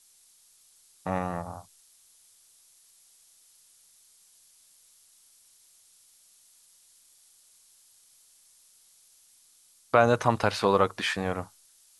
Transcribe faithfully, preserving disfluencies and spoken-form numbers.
Hmm. Ben de tam tersi olarak düşünüyorum.